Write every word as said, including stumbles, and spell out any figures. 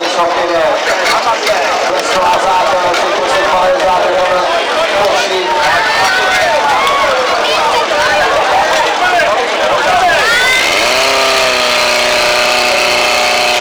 Questo asato, tutto si fa esatto come così.